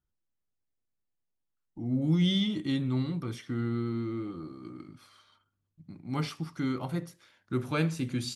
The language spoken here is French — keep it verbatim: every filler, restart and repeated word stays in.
Oui et non, parce que euh, moi je trouve que en fait le problème c'est que